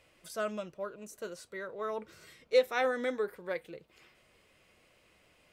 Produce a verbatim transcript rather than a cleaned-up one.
some importance to the spirit world, if I remember correctly.